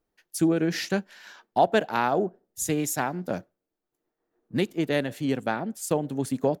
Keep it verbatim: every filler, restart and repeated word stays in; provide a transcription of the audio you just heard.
zurüsten, aber auch sie senden. Nicht in diesen vier Wänden, sondern wo sie Gott